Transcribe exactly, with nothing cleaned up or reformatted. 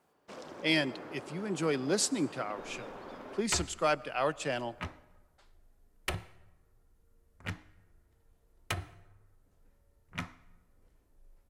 And if you enjoy listening to our show, please subscribe to our channel.